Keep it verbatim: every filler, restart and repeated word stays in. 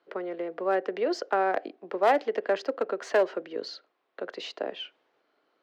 Поняли. Бывает абьюз, а бывает ли такая штука, как self-abuse? Как ты считаешь?